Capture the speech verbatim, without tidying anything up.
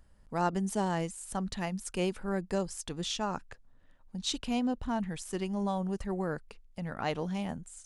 Robin's eyes sometimes gave her a ghost of a shock when she came upon her sitting alone with her work in her idle hands.